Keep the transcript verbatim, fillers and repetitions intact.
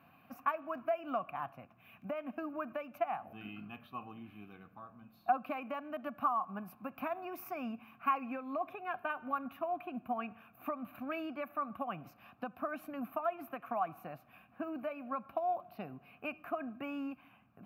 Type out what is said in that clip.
how would they look at it? Then who would they tell? The next level, usually their departments. Okay, then the departments. But can you see how you're looking at that one talking point from three different points? The person who finds the crisis, who they report to. It could be